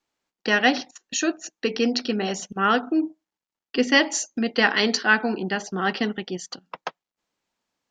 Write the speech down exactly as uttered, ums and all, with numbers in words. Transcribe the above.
Der Rechtsschutz beginnt gemäß Markengesetz mit der Eintragung in das Markenregister.